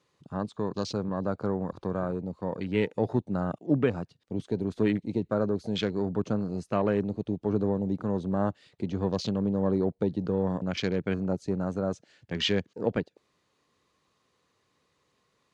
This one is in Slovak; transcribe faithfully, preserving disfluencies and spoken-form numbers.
Hansko zase mladá krv, ktorá jednoducho je ochotná ubehať ruské družstvo, i, i keď paradoxne, že Bočan stále jednoducho tú požadovanú výkonnosť má, keďže ho vlastne nominovali opäť do našej reprezentácie na zraz. Takže opäť